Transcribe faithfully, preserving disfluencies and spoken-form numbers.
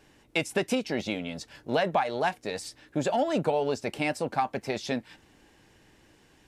It's the teachers' unions, led by leftists, whose only goal is to cancel competition